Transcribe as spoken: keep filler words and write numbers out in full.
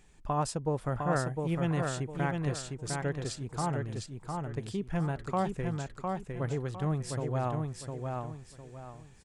possible for possible her, even, for if her even if she practiced the strictest economies, economies, to keep him at Carthage, where he was doing so well.